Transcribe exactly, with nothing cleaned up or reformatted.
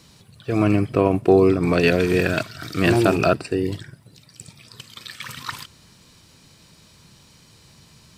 ចឹងមកខ្ញុំតអំពូលដើម្បីឲ្យវាមានសត្វល្អិតស៊ី